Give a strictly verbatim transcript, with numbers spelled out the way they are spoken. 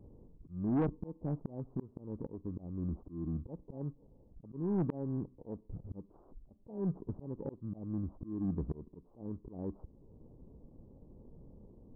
meer podcast luisteren van het Openbaar Ministerie. Dat kan. Abonneer je dan op het account van het Openbaar Ministerie, bijvoorbeeld op SoundCloud.